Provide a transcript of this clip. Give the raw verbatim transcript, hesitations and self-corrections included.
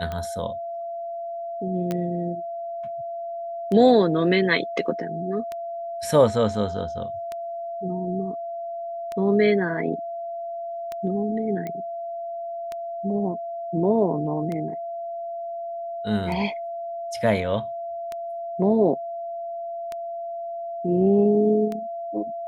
あ、そう。うーん。もう飲めないってことやもんな。そうそうそうそうそう。飲ま、飲めない。飲めない。もう、もう飲めない。うん。え近いよ。もう、うーん。